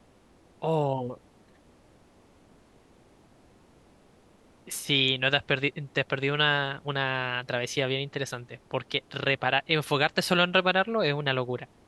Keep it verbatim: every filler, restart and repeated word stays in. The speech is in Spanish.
Oh, sí, no te has perdido, te has perdido una, una travesía bien interesante, porque reparar, enfocarte solo en repararlo es una locura.